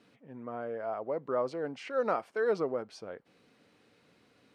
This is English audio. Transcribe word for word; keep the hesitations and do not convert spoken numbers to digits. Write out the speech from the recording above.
in my uh, web browser, and sure enough, there is a website.